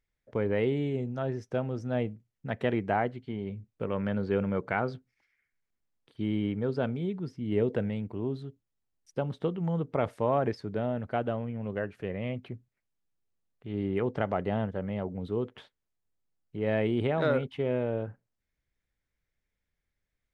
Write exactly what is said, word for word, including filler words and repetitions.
Pois aí nós estamos na, naquela idade que, pelo menos eu no meu caso, que meus amigos e eu também incluso, estamos todo mundo para fora estudando, cada um em um lugar diferente, e eu trabalhando também, alguns outros. E aí É, realmente é,